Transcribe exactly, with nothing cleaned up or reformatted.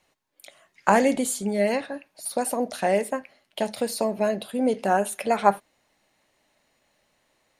Allée des Sinières, soixante-treize, quatre cent vingt Drumettaz-Clarafond